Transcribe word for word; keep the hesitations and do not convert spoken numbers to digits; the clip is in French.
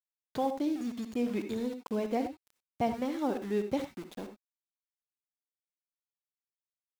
Tenter d'éviter le Eric Weddle, Palmer le percute.